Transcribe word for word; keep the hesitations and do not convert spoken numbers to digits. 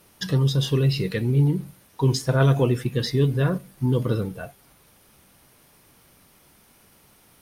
En cas que no s'assoleixi aquest mínim, constarà la qualificació de "no presentat".